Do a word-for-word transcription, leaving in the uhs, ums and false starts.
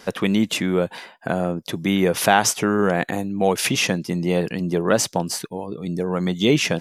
that we need to uh, uh, to be uh, faster and more efficient in the in the response or in the remediation.